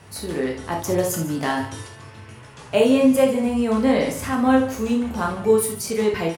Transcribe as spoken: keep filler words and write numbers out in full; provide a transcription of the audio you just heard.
수를 앞질렀습니다. 에이엔제드능이 오늘 삼월 구인 광고 수치를 발표했습니다.